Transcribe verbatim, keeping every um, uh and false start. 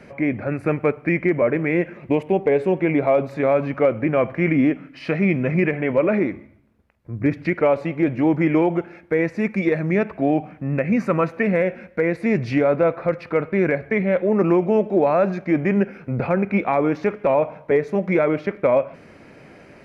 के धन संपत्ति के बारे में दोस्तों पैसों के लिहाज से आज का दिन आपके लिए सही नहीं रहने वाला है। वृश्चिक राशि के जो भी लोग पैसे की अहमियत को नहीं समझते हैं, पैसे ज्यादा खर्च करते रहते हैं, उन लोगों को आज के दिन धन की आवश्यकता, पैसों की आवश्यकता